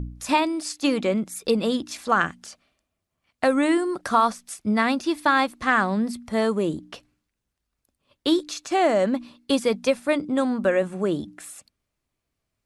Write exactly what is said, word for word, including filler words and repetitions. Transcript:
ten students in each flat. A room costs ninety-five pounds per week. Each term is a different number of weeks.